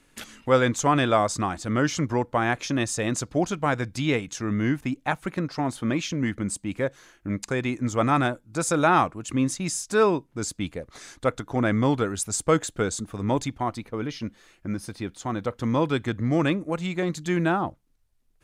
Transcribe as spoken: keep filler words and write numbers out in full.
Well, in Tshwane last night, a motion brought by Action S A and supported by the D A to remove the African Transformation Movement speaker, Mqedi Mzwanana, disallowed, which means he's still the speaker. Doctor Corne Mulder is the spokesperson for the multi-party coalition in the city of Tshwane. Doctor Mulder, good morning. What are you going to do now?